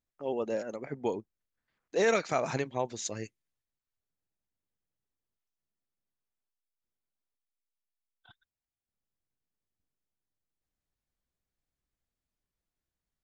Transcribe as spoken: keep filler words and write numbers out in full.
هو ده انا بحبه قوي. ايه رايك في عبد الحليم حافظ صحيح؟